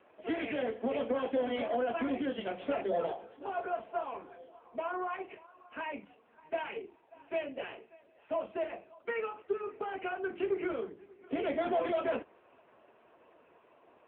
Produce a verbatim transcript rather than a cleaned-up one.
九州、この東京に俺は九州人が来たってこと。Marvelous Stone、マンライク、ハイツ、大、仙台、そして、ビッグスーパーカーのキム君。キム君も見事です。